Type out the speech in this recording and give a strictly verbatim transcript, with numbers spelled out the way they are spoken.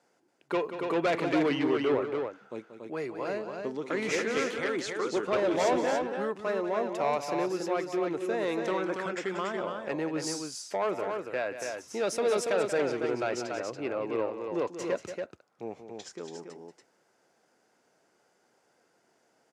Go, go, go back and do what you were doing. Like, like wait, what? But look, are you sure? Carries we're playing long. We were playing long toss, and it was like doing the thing, throwing the country mile, and it was farther. Yeah, it's, you know, some of those kind of things are really nice to know. You know, a little little tip. Just get a little tip.